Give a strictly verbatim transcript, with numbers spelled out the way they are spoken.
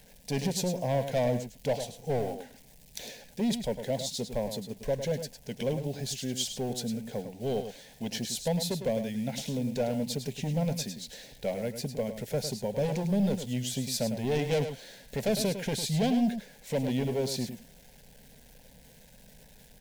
digital archive dot org. These podcasts are part of the project The Global History of Sport in the Cold War, which is sponsored by the National Endowment of the Humanities, directed by Professor Bob Edelman of U C San Diego, Professor Chris Young from the University of